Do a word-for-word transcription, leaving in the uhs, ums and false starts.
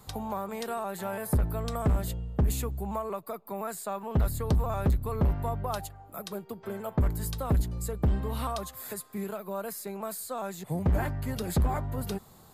Uma miragem, é sacanagem. Mexeu com uma louca com essa bunda selvagem. Colou pra bate, não aguento play na parte start. Segundo round, respira agora é sem massagem. Um back, dois corpos, dois